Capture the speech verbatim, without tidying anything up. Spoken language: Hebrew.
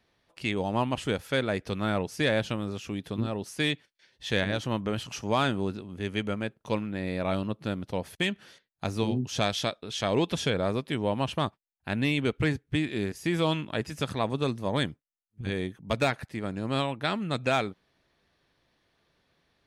כי הוא אמר משהו יפה לעיתונאי הרוסי, היה שם איזשהו עיתונאי רוסי, שהיה שם במשך שבועיים, והביא באמת כל מיני רעיונות מטורפים, אז הוא, שאלו את השאלה הזאת, והוא אמר, שמה, אני בפרי-סיזון הייתי צריך לעבוד על דברים, ובדקתי, ואני אומר, גם נדל,